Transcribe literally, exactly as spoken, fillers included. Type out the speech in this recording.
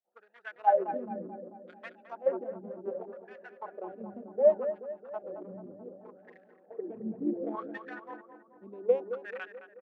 Queremos agradecer magníficamente por por el evento de